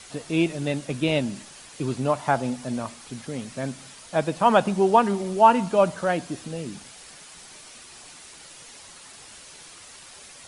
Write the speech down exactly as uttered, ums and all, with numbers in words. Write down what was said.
to eat, and then again, it was not having enough to drink. And at the time, I think we're wondering, why did God create this need?